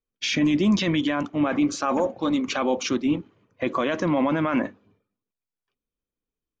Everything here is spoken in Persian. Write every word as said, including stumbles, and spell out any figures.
شنیدین که میگن اومدیم ثواب کنیم کباب شدیم؟ حکایت مامان منه.